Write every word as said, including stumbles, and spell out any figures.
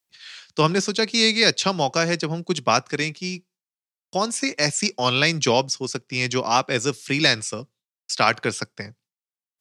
तो हमने सोचा कि ये ये अच्छा मौका है जब हम कुछ बात करें कि कौन से ऐसी ऑनलाइन जॉब्स हो सकती हैं जो आप एज़ अ फ्रीलांसर स्टार्ट कर सकते हैं।